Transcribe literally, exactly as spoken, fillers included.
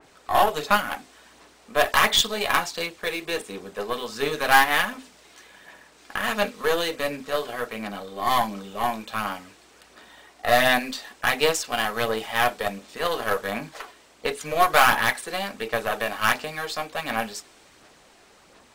all the time. But actually, I stay pretty busy with the little zoo that I have. I haven't really been field herping in a long, long time. And I guess when I really have been field herping, it's more by accident because I've been hiking or something and I just